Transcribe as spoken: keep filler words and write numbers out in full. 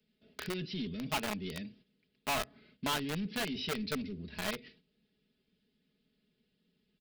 科技文化亮点。二、马云再现政治舞台。